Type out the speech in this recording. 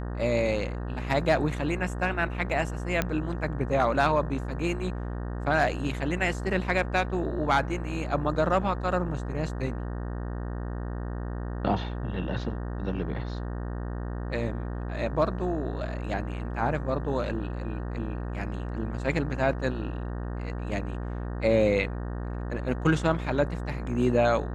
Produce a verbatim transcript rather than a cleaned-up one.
آآ لحاجة ويخلّيني أستغنى عن حاجة أساسية بالمنتج بتاعه، لأ هو بيفاجئني فيخلّيني أشتري الحاجة بتاعته وبعدين إيه، أمّا أجرّبها أقرر ما اشتريهاش تاني. صح، للأسف ده اللي بيحصل. آمم، آآ برضه يعني أنت عارف برضه ال ال ال يعني المشاكل بتاعة ال يعني آآ ال كل شوية محلات تفتح جديدة